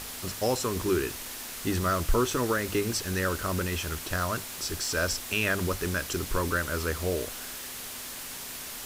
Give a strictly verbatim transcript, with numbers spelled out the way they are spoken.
was also included. These are my own personal rankings, and they are a combination of talent, success, and what they meant to the program as a whole.